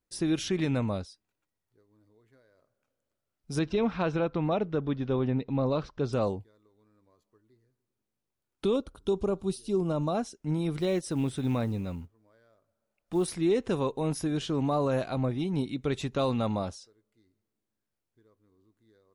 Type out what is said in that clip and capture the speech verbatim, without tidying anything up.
совершили намаз. Затем Хазрат Умар, да будет доволен им Аллах, сказал: «Тот, кто пропустил намаз, не является мусульманином». После этого он совершил малое омовение и прочитал намаз.